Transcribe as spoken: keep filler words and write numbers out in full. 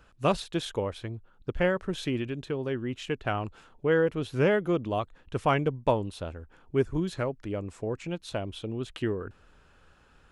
Thus discoursing, the pair proceeded until they reached a town where it was their good luck to find a bone setter, with whose help the unfortunate Samson was cured.